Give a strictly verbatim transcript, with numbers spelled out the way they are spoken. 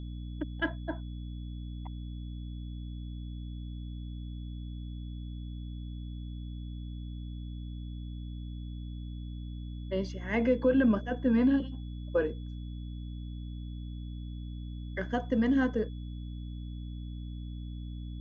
ماشي، حاجة كل ما خدت منها كبرت. أخدت منها ت...